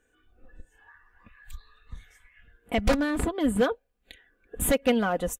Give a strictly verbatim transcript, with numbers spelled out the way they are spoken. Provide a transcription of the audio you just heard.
Abomasum is the second largest.